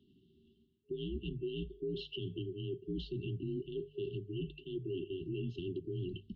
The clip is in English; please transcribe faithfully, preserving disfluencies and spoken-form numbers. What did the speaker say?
Brown and black horse jumping while a person in blue outfit and red cowboy hat lays on the ground.